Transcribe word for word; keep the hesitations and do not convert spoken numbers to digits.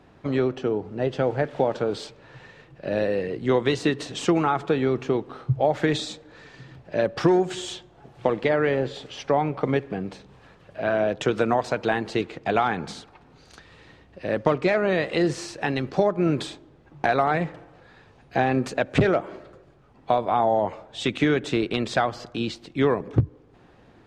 You to NATO headquarters. Uh, your visit soon after you took office uh, proves Bulgaria's strong commitment uh, to the North Atlantic Alliance. Uh, Bulgaria is an important ally and a pillar of our security in Southeast Europe.